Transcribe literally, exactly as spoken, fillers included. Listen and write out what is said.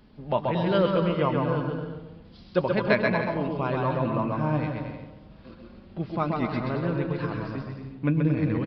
บอกให้เลิกก็ไม่ยอมเลิกจะบอกให้แต่งมาฟูมไฟร้องห่มร้องไห้กูฟังกี่ครั้งแล้วเรื่องนี้กูถามสิมันเหนื่อยนะ